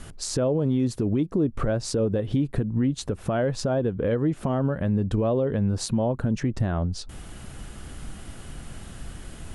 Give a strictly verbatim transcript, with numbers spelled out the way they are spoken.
Selwyn used the weekly press so that he could reach the fireside of every farmer and the dweller in the small country towns.